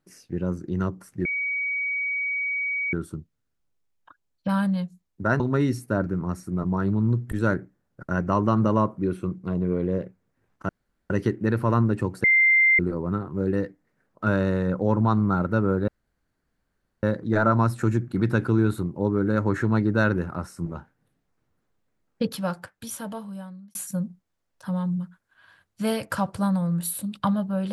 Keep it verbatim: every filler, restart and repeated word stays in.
Biraz inat diyorsun. Yani Ben olmayı isterdim aslında. Maymunluk güzel. E, Daldan dala atlıyorsun. Hani böyle hareketleri falan da çok geliyor bana. Böyle e, ormanlarda böyle yaramaz çocuk gibi takılıyorsun. O böyle hoşuma giderdi aslında. peki bak bir sabah uyanmışsın, tamam mı? Ve kaplan olmuşsun ama böyle